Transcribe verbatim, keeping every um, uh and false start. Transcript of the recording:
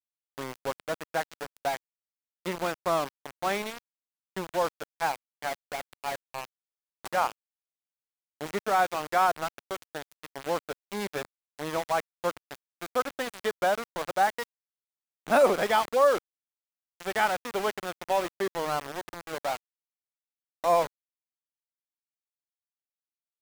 That's exactly what the back. He went from complaining to worship. How you have to eyes on God. When you get your eyes on God, not the circumstances, you can worship even when you don't like the circumstances. The circumstances get better for Habakkuk? No, they got worse. He said, God, I see the wickedness of all these people around me. What can you do about it? Oh,